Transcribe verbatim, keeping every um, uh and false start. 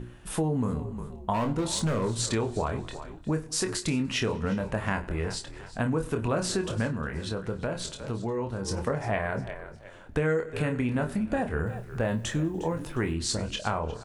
Full moon. On the snow still white, with sixteen children at the happiest, and with the blessed memories of the best the world has ever had, there can be nothing better than two or three such hours.